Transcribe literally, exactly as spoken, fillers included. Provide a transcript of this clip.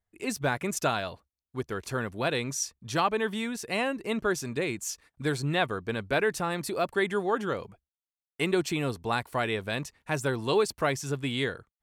is back in style. With the return of weddings, job interviews, and in-person dates, there's never been a better time to upgrade your wardrobe. Indochino's Black Friday event has their lowest prices of the year,